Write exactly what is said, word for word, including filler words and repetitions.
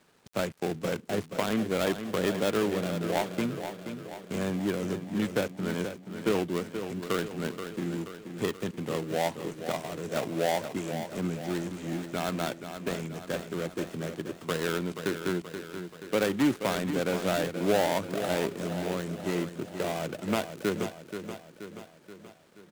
cycle, but I find that I pray better when I'm walking, and, you know, the New Testament is filled with encouragement to pay attention to our walk with God, or that walking imagery is used. Now, I'm not saying that that's directly connected to prayer in the Scriptures, but I do find that as I walk, I am more engaged with God. I'm not sure that